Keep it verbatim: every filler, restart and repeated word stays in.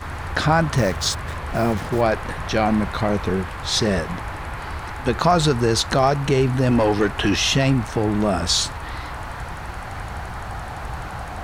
context of what John MacArthur said. Because of this, God gave them over to shameful lust.